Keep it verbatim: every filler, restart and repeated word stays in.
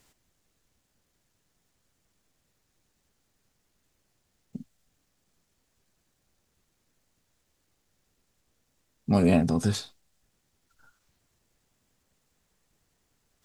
Muy bien, entonces.